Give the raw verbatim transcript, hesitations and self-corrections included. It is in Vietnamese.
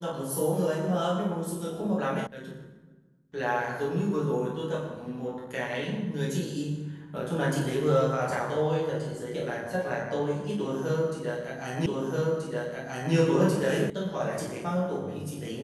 Gặp một số người nhưng mà nhưng mà một số người không hợp lắm ấy. Là giống như vừa rồi tôi gặp một cái người chị, nói chung là chị đấy vừa vào chào tôi và chị giới thiệu là chắc là tôi ít tuổi hơn chị đấy, à, à, nhiều tuổi hơn chị đấy, à, à, nhiều tuổi hơn chị đấy. Tôi hỏi là chị đấy bao nhiêu tuổi, chị đấy